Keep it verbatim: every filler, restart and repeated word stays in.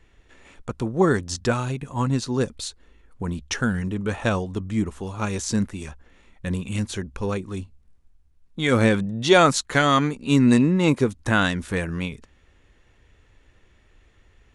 But the words died on his lips when he turned and beheld the beautiful Hyacinthia, and he answered politely, "You have just come in the nick of time, fair maid.